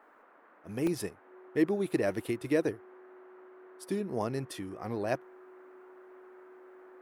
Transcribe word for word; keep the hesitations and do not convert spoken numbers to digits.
Amazing. Maybe we could advocate together. Student one and two on a lap